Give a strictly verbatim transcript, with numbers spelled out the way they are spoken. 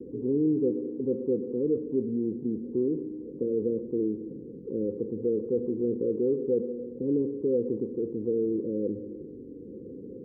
The room that, that, that artists would use these tools, that is actually uh, such as very special example I gave, that almost uh, I think it's, it's a very um,